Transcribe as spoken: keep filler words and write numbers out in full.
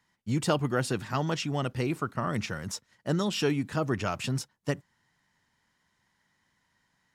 You tell Progressive how much you want to pay for car insurance, and they'll show you coverage options that